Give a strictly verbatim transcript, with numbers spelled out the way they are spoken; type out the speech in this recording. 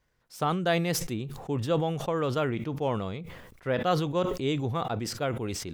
চান ডাইনেষ্টি, সূৰ্য বংশৰ ৰজা ঋতুপৰ্ণই ত্ৰেতা যুগত এই গুহা আৱিষ্কাৰ কৰিছিল।